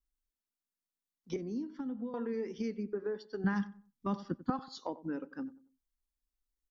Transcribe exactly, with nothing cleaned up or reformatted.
Gjinien fan de buorlju hie dy bewuste nacht wat fertochts opmurken.